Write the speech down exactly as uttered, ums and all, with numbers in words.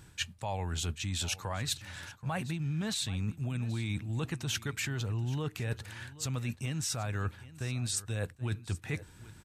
followers of Jesus Christ, might be missing when we look at the Scriptures or look at some of the insider things that would depict